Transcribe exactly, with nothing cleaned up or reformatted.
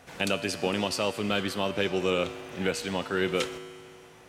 end up disappointing myself and maybe some other people that are invested in my career, but